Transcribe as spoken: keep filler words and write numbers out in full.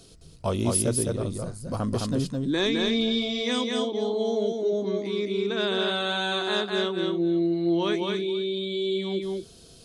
آیه صد و یازده با هم بشنوید. لن یضروکم الا اذی و